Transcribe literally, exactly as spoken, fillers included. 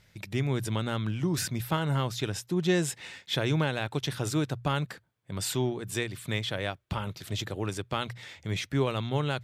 הקדימו את זמנם לוס מפאנהאוס של הסטוג'ז, שהיו מהלהקות שחזו את הפאנק, הם עשו את זה לפני שהיה פאנק, לפני שקראו לזה פאנק, הם השפיעו על המון להקות,